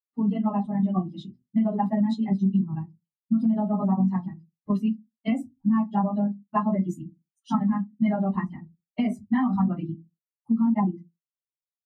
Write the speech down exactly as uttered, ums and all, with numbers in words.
پورگن را بر ترنج راه کشید. مداد دفتر نشری از جیب بیرون آورد. نوک مداد را با زبان تر کرد. پرسید: اسم؟ مرد جواب داد: وهاب ادریسی. شانه پهن مداد را پرت کرد. اسم؟ نه نام خانوادگی. کوکان دوید.